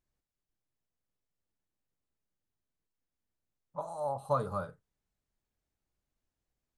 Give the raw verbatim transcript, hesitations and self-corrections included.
ああ、はいはい。